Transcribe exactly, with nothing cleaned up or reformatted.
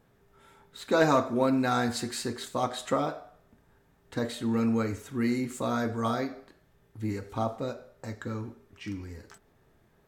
Skyhawk one nine six six Foxtrot, taxi runway three five right via Papa Echo Juliet.